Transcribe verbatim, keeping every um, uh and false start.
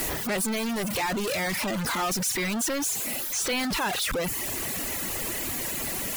Resonating with Gabby, Erica, and Carl's experiences? Stay in touch with